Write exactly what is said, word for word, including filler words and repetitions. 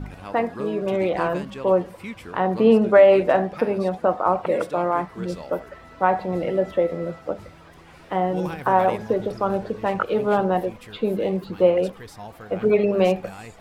Thank you, Mary Ann, for um, being brave and putting yourself out there by writing this book, writing and illustrating this book. And I also just wanted to thank everyone that has tuned in today. It really makes